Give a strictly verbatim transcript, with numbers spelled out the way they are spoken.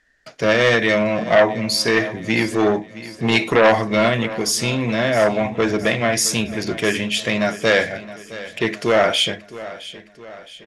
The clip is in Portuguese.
bactéria, um, algum ser vivo micro-orgânico, assim, né? Alguma coisa bem mais simples do que a gente tem na Terra. O que que tu acha?